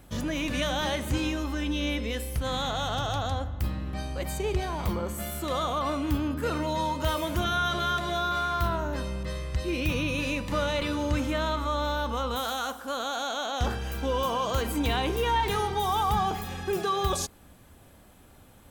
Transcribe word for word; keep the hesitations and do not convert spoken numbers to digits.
Вязью в небесах потеряла сон, кругом голова, и парю я в облаках. Поздняя любовь душ